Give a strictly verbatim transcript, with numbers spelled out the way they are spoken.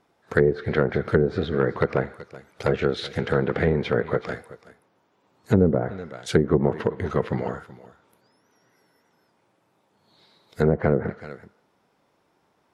Praise can turn to criticism very quickly. Pleasures can turn to pains very quickly. And then back. So you go more for, you go for more. And that kind of